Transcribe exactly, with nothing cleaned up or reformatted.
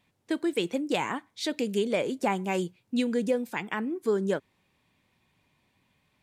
Thưa quý vị thính giả, sau kỳ nghỉ lễ dài ngày, nhiều người dân phản ánh vừa nhận